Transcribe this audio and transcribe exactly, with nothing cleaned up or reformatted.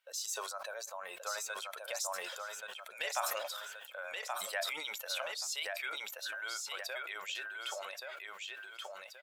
si ça vous intéresse dans les dans les notes du podcast, dans les dans les notes du podcast. Mais par contre, euh, mais par il y a une limitation, c'est que le moteur est obligé de tourner, est obligé de tourner.